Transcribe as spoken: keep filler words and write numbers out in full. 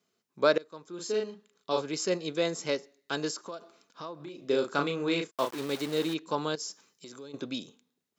but the confusion of recent events has underscored how big the coming wave of imaginary commerce is going to be.